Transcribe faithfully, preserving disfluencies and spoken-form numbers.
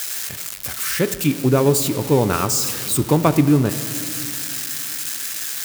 tak všetky udalosti okolo nás sú kompatibilné